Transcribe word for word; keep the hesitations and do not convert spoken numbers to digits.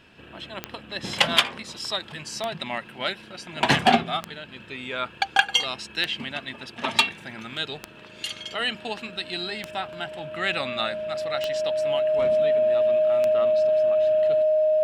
I'm actually going to put this uh, piece of soap inside the microwave. First I'm going to get rid of that. We don't need the uh, glass dish, and we don't need this plastic thing in the middle. Very important that you leave that metal grid on though. That's what actually stops the microwave leaving the oven and um, stops them actually cooking.